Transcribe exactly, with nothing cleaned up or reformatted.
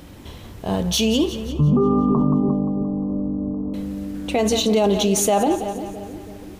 uh, G, transition down to G seven,